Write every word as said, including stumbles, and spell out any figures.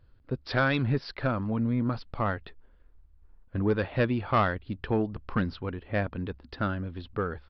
The time has come when we must part." And with a heavy heart he told the Prince what had happened at the time of his birth.